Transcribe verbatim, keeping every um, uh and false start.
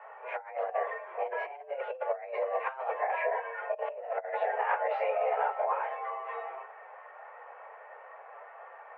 Further, intend to keep raising the column pressure if the universe are not receiving enough water.